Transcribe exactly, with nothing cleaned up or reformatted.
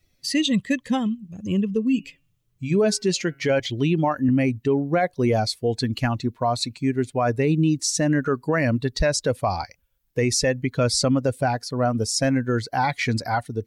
Decision could come by the end of the week. U S District Judge Lee Martin may directly ask Fulton County prosecutors why they need Senator Graham to testify. They said because some of the facts around the senator's actions after the